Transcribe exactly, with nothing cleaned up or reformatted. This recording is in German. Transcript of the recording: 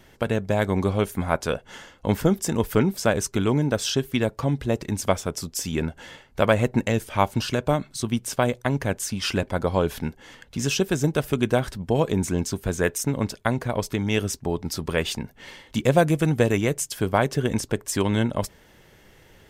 bei der Bergung geholfen hatte. Um fünfzehn Uhr fünf sei es gelungen, das Schiff wieder komplett ins Wasser zu ziehen. Dabei hätten elf Hafenschlepper sowie zwei Ankerziehschlepper geholfen. Diese Schiffe sind dafür gedacht, Bohrinseln zu versetzen und Anker aus dem Meeresboden zu brechen. Die Ever Given werde jetzt für weitere Inspektionen aus